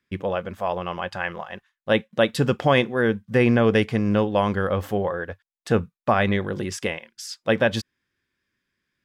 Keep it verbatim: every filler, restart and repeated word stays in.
people I've been following on my timeline. Like, like to the point where they know they can no longer afford to buy new release games. Like that just